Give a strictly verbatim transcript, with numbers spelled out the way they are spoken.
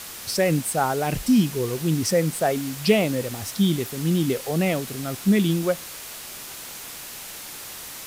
senza l'articolo, quindi senza il genere maschile, femminile o neutro in alcune lingue,